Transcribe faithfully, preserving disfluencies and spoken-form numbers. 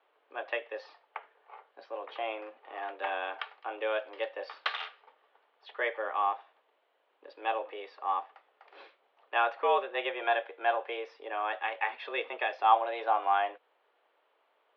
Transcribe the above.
I'm going to take this this little chain and uh, undo it and get this scraper off, this metal piece off. Now it's cool that they give you a metal piece. You know, I, I actually think I saw one of these online.